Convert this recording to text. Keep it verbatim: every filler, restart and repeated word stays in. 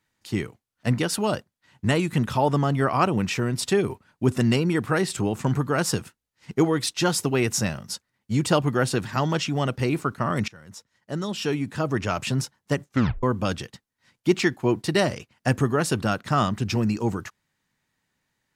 Q. And guess what? Now you can call them on your auto insurance too with the Name Your Price tool from Progressive. It works just the way it sounds. You tell Progressive how much you want to pay for car insurance, and they'll show you coverage options that fit your budget. Get your quote today at progressive dot com to join the over.